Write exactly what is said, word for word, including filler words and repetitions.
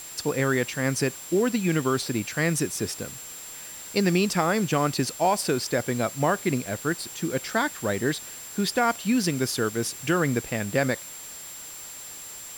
Area Transit or the University Transit System. In the meantime, Jaunt is also stepping up marketing efforts to attract riders who stopped using the service during the pandemic.